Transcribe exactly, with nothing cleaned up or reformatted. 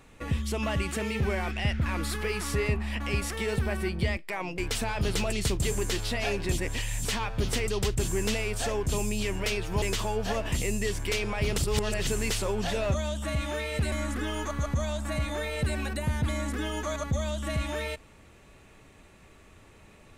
Somebody tell me where I'm at, I'm spacing. Eight skills past the yak, I'm time is money, so get with the change. And hot potato with a grenade, so throw me in range, rolling cover. In this game, I am so naturally soldier. Rose red is blue, rose red and my diamonds blue, rose red.